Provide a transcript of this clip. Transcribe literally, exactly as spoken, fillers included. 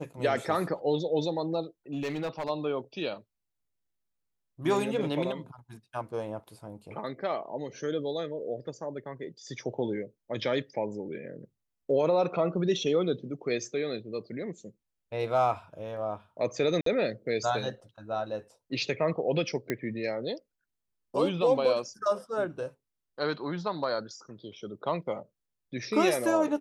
takım Ya elbisesi. kanka o, o zamanlar Lemina falan da yoktu ya. Bir oyuncu mu? Lemina mı şampiyon yaptı sanki? Kanka ama şöyle bir olay var. Orta sahada kanka etkisi çok oluyor. Acayip fazla oluyor yani. O aralar kanka bir de şey oynatıyordu. Cuesta'yı oynatıyordu, hatırlıyor musun? Eyvah eyvah. Hatırladın değil mi Cuesta'yı? Rezalet rezalet. İşte kanka o da çok kötüydü yani. O, o yüzden bayağı... transferdi. Evet, o yüzden bayağı bir sıkıntı yaşıyorduk kanka. Düşün Cuesta'yı yani. Cuesta'yı